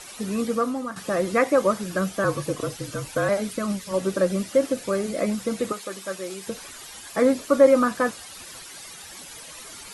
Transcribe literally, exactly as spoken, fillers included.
Seguinte, vamos marcar. Já que eu gosto de dançar, você gosta de dançar, esse é um hobby pra gente, sempre foi, a gente sempre gostou de fazer isso. A gente poderia marcar